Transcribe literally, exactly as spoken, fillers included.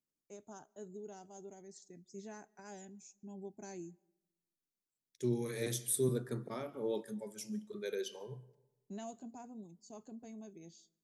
epá, adorava, adorava esses tempos. E já há anos não vou para aí. Tu és pessoa de acampar ou acampavas muito quando eras nova? Não acampava muito, só acampei uma vez.